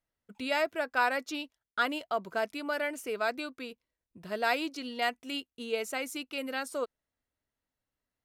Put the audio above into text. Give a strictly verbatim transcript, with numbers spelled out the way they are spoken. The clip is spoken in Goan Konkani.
यूटीआय प्रकाराचीं आनी अपघाती मरण सेवा दिवपी, धलाई जिल्ल्यांतलीं ईएसआयसी केंद्रां सोद.